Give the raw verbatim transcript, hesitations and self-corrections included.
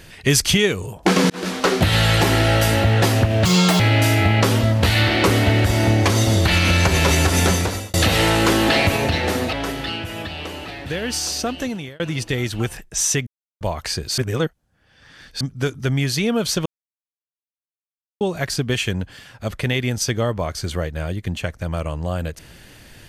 is Q. There's something in the air these days with cigar boxes. The, the Museum of Civil exhibition of Canadian cigar boxes right now. You can check them out online at